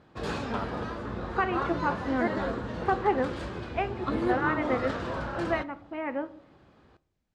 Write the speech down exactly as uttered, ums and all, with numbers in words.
Parayı çöp atmıyoruz. Satarız. En kötü zarar ederiz. Üzerine koyarız.